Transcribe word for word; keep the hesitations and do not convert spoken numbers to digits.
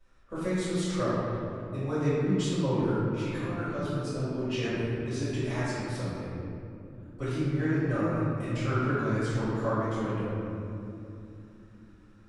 Her face was troubled, and when they reached the motor, she caught her husband's elbow gently, as if to ask him something. But he merely nodded and turned her glance toward Carmen's window.